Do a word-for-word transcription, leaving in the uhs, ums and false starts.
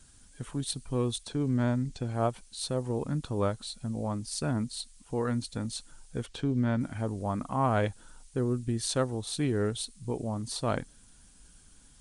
If we suppose two men to have several intellects and one sense, for instance, if two men had one eye, there would be several seers, but one sight.